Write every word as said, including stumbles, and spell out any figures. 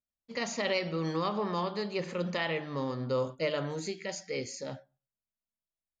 La musica sarebbe un nuovo modo di affrontare il mondo, è la musica stessa.